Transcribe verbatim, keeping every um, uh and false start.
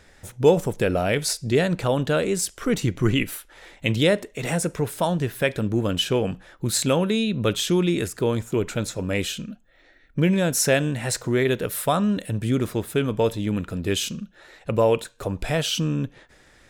Of both of their lives, their encounter is pretty brief, and yet it has a profound effect on Bhuvan Shom, who slowly but surely is going through a transformation. Mrinal Sen has created a fun and beautiful film about the human condition, about compassion,